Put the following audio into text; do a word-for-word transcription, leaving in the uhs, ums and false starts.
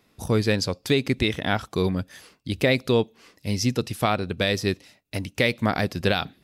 gooien zijn is al twee keer tegen aangekomen. Je kijkt op en je ziet dat die vader erbij zit en die kijkt maar uit het raam.